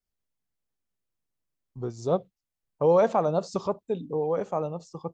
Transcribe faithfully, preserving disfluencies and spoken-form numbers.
بالظبط. هو واقف على نفس خط ال... هو واقف على نفس خط